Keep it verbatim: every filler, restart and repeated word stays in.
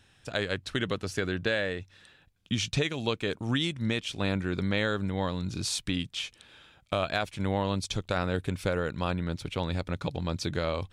I, I tweeted about this the other day. You should take a look at, read Mitch Landrieu, the mayor of New Orleans' speech uh, after New Orleans took down their Confederate monuments, which only happened a couple months ago.